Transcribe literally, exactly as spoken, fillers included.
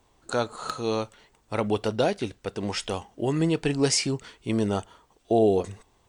как работодатель, потому что он меня пригласил именно о